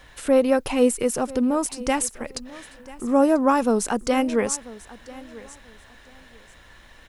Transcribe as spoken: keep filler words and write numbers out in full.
Fred, your case is of the most desperate. Royal rivals are dangerous.